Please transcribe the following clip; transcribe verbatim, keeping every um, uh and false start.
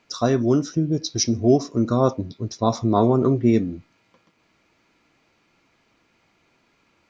drei Wohnflügel zwischen Hof und Garten und war von Mauern umgeben.